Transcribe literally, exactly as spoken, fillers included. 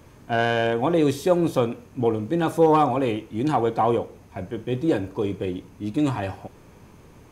誒、呃，我哋要相信，無論邊一科啊，我哋院校嘅教育係俾俾啲人具備，已經係